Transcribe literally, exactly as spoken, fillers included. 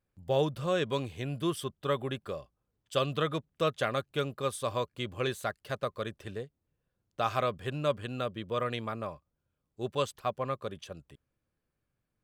ବୌଦ୍ଧ ଏବଂ ହିନ୍ଦୁ ସୂତ୍ରଗୁଡ଼ିକ ଚନ୍ଦ୍ରଗୁପ୍ତ ଚାଣକ୍ୟଙ୍କ ସହ କିଭଳି ସାକ୍ଷାତ କରିଥିଲେ ତାହାର ଭିନ୍ନ ଭିନ୍ନ ବିବରଣୀମାନ ଉପସ୍ଥାପନ କରିଛନ୍ତି ।